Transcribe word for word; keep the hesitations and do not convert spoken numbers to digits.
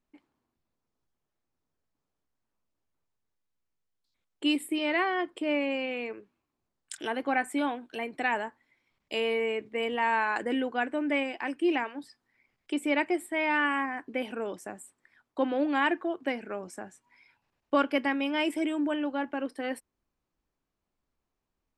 Quisiera que la decoración, la entrada eh, de la, del lugar donde alquilamos, quisiera que sea de rosas, como un arco de rosas, porque también ahí sería un buen lugar para ustedes